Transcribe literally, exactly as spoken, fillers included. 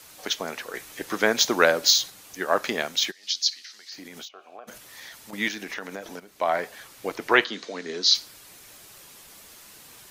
self-explanatory. It prevents the revs, your R P Ms, your engine speed, from exceeding a certain limit. We usually determine that limit by what the breaking point is